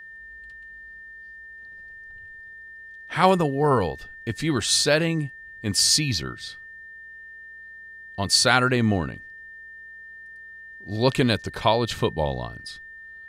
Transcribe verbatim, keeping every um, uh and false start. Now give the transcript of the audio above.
How in the world, if you were sitting in Caesars on Saturday morning, looking at the college football lines,